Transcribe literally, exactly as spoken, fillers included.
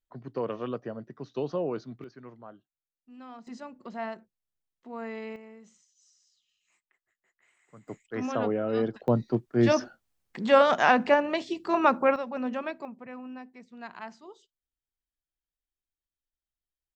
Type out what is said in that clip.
computadora relativamente costosa o es un precio normal? No, sí son, o sea, pues, ¿Cuánto ¿cómo pesa? lo Voy a puedo ver te- cuánto Yo, pesa. yo acá en México me acuerdo, bueno, yo me compré una que es una Asus